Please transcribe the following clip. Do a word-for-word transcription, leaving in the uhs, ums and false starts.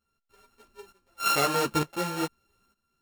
Самые прикольные